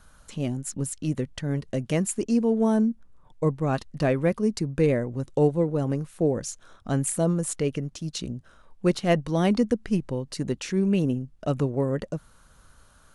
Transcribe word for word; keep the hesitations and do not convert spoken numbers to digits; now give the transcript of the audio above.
hands was either turned against the evil one or brought directly to bear with overwhelming force on some mistaken teaching which had blinded the people to the true meaning of the word of